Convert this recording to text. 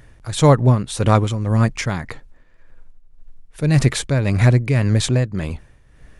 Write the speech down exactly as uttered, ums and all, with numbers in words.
I saw at once that I was on the right track. Phonetic spelling had again misled me.